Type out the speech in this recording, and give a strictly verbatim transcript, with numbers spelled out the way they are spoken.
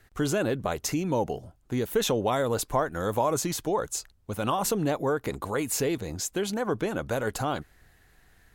Presented by T-Mobile, the official wireless partner of Odyssey Sports. With an awesome network and great savings, there's never been a better time.